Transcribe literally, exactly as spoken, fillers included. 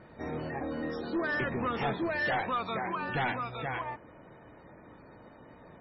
Swag brother, swag brother, swag brother.